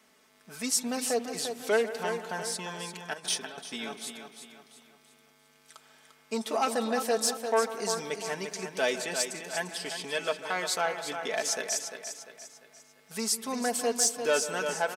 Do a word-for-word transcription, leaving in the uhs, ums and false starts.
This method is very time-consuming and should not be used. In two other methods, pork is mechanically digested and Trichinella parasite will be assessed. These two methods does not have